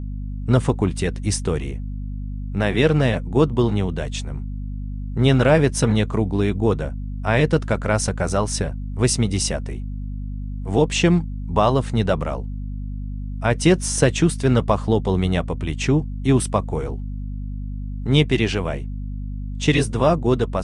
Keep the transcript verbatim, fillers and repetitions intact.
на факультет истории. Наверное, год был неудачным. Не нравятся мне круглые года, а этот как раз оказался восьмидесятый. В общем, баллов не добрал. Отец сочувственно похлопал меня по плечу и успокоил. Не переживай. Через два года